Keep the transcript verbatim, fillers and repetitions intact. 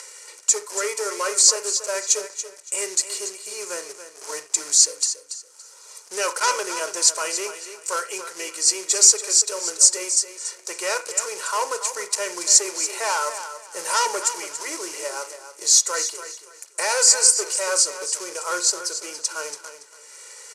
to greater life satisfaction and can even reduce it. Now, commenting on this finding for Inc magazine, Jessica Stillman states, the gap between how much free time we say we have and how much we really have is striking, as is the chasm between our sense of being time